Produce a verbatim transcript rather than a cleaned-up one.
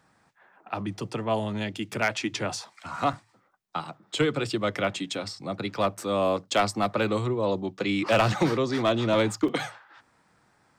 aby to trvalo nejaký kratší čas. Aha. A čo je pre teba kratší čas? Napríklad čas na predohru alebo pri radom rozjímaní na vecku?